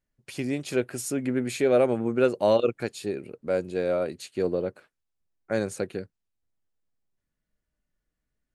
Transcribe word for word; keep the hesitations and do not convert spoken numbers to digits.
Pirinç rakısı gibi bir şey var ama bu biraz ağır kaçır bence ya içki olarak. Aynen sake.